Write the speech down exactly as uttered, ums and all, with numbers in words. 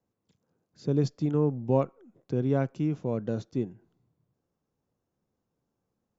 Celestino bought Teriyaki for Dustin